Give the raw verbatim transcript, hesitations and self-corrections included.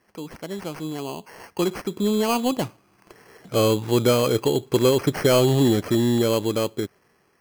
to už tady zaznělo, kolik stupňů měla voda? Voda, jako podle oficiálního měření měla voda pět.